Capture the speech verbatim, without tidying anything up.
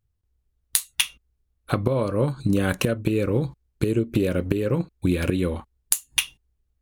Aboro nyar ki abiro bedo pyera abiro wi aryo.